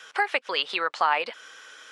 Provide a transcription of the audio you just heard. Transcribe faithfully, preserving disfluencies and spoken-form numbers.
Perfectly, he replied.